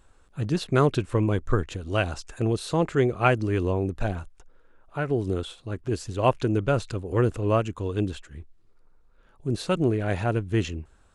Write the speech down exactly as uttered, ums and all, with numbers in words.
I dismounted from my perch at last, and was sauntering idly along the path. Idleness like this is often the best of ornithological industry, when suddenly I had a vision.